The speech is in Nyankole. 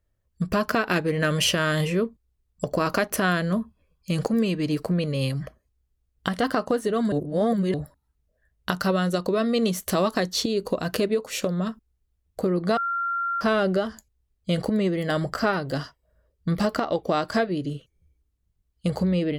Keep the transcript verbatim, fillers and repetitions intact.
mpaka abiri na mushanju okwa kataano enkumi ibiri ikumi n'emwe. Atakakozire omu bwomwiro akabanza kuba minisita w'akakiiko ak'ebyokushoma kuruga mukaaga enkumi ibiri na mukaaga mpaka okwa kabiri enkumi ibiri